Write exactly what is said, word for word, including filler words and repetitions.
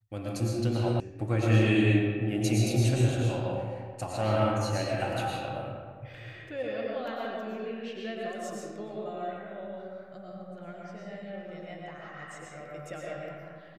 我那真是真的好，不愧是年轻青春的时候，早上起来就打球了。对，后来我就是实在早起不动了，然后嗯，早上现在那种连连打哈欠，然后被教练骂。